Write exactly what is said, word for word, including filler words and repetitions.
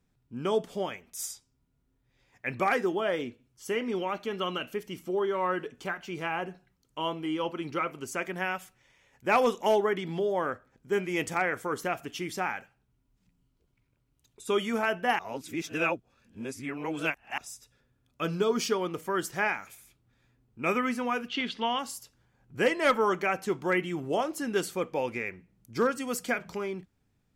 No points. And by the way, Sammy Watkins on that fifty-four-yard catch he had on the opening drive of the second half, that was already more than the entire first half the Chiefs had. So you had that. A no-show in the first half. Another reason why the Chiefs lost, they never got to Brady once in this football game. Jersey was kept clean.